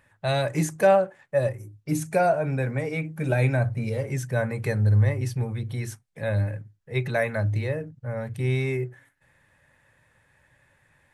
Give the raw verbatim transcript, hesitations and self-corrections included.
अ, इसका अ, इसका अंदर में एक लाइन आती है, इस गाने के अंदर में, इस मूवी की इस अ, एक लाइन आती है अ, कि